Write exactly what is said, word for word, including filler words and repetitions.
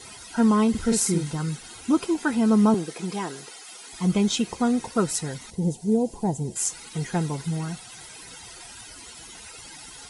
Her mind pursued them, looking for him among the condemned, and then she clung closer to his real presence and trembled more.